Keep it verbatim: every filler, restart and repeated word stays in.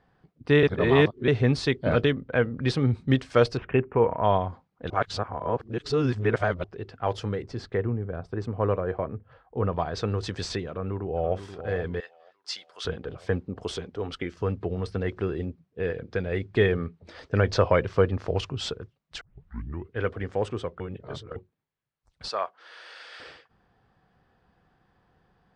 Det, det er ved hensigten, ja. Og det er ligesom mit første skridt på at, eller faktisk så vil det faktisk være et automatisk skatteunivers, der ligesom holder dig i hånden undervejs og notificerer dig, nu er du off øh, med ti procent eller femten procent. Du har måske fået en bonus, den er ikke blevet ind, øh, den er ikke, øh, den er ikke taget højde for i din forskuds, eller på din forskudsopgave. Ja. Så